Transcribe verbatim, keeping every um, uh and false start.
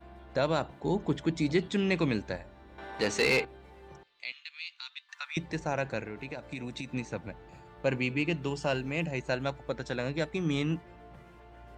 तब आपको कुछ-कुछ चीज़ें चुनने को मिलता है। जैसे एंड में आप इत अभी इत्ते सारा कर रहे हो, ठीक है? आपकी रुचि इतनी सब है। पर बीबीए के दो साल में, ढाई साल में आपको पता चलेगा कि आपकी मेन